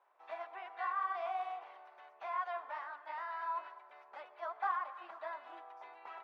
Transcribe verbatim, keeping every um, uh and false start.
Everybody, gather round now. Let your body feel the heat.